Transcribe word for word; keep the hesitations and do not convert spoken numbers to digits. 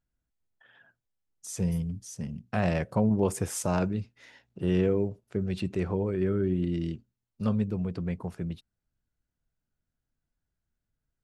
Sim, sim. É, como você sabe, eu, filme de terror, eu e não me dou muito bem com filme de